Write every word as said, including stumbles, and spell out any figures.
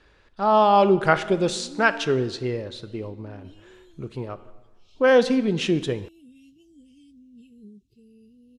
Ah, Lukashka the Snatcher is here, said the old man, looking up. Where's he been shooting?